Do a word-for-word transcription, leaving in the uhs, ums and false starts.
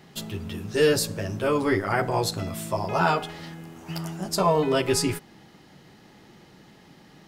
To do this, bend over, your eyeball's gonna fall out. That's all legacy.